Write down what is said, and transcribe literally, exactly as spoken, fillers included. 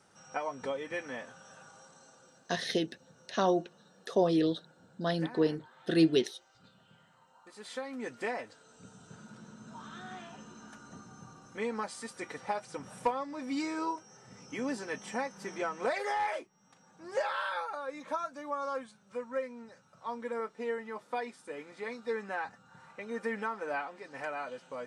That one got you, didn't it? Achub pawb coel mae'n yeah. gwyn friwydd. It's a shame you're dead. Me and my sister could have some fun with you. You was an attractive young lady. No! You can't do one of those, the ring, I'm going to appear in your face things. You ain't doing that. You ain't going to do none of that. I'm getting the hell out of this place.